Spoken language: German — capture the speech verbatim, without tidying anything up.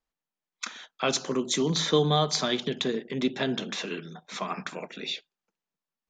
Als Produktionsfirma zeichnete Independent Film verantwortlich.